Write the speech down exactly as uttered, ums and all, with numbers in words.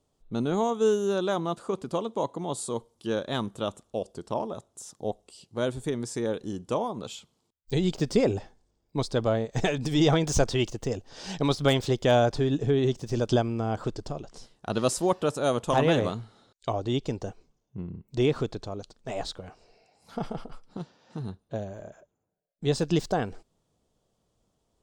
Men nu har vi lämnat sjuttiotalet bakom oss och äntrat åttiotalet. Och vad är det för film vi ser idag, Anders? Hur gick det till? Måste jag bara... Vi har inte sett hur gick det till. Jag måste bara inflika att hur, hur gick det till att lämna sjuttiotalet? Ja, det var svårt att övertala mig, va? Ja, det gick inte. Mm. Det är sjuttiotalet. Nej, jag skojar. uh, vi har sett Liftaren.